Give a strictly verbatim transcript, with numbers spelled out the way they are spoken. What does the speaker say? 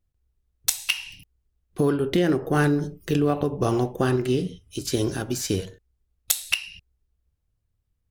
Pol lutino kwan gilwoko bongo kwangi i ceng abicel.